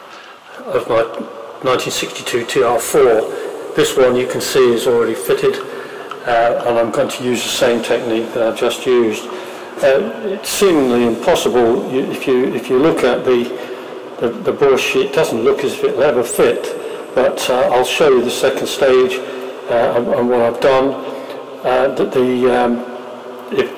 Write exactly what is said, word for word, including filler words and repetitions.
of my nineteen sixty-two T R four. This one you can see is already fitted, uh, and I'm going to use the same technique that I've just used. Uh, it's seemingly impossible. You, if you if you look at the, the the bush, it doesn't look as if it'll ever fit. But uh, I'll show you the second stage uh, and, and what I've done. Uh, that the um, if